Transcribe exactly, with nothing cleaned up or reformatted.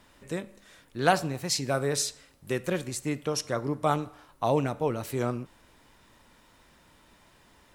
las necesidades de tres distritos que agrupan a una población